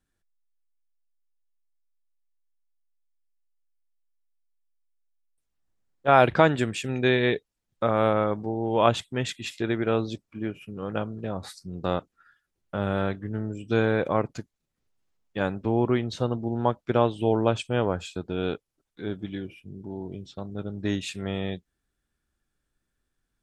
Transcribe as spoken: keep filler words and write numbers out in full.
Ya Erkancığım şimdi eee, bu aşk meşk işleri birazcık biliyorsun önemli aslında. Eee, günümüzde artık yani doğru insanı bulmak biraz zorlaşmaya başladı. Eee, biliyorsun bu insanların değişimi.